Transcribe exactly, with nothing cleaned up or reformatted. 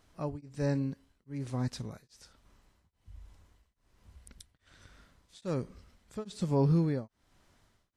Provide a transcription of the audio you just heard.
are we then revitalized? So, first of all, who we are.